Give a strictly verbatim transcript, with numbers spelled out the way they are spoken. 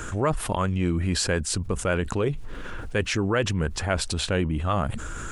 rough on you," he said sympathetically, "that your regiment has to stay behind."